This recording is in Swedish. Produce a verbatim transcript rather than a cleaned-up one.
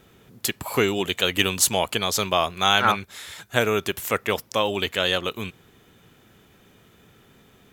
typ sju olika grundsmakerna och sen bara, nej ja. men här har du typ fyrtioåtta olika jävla un-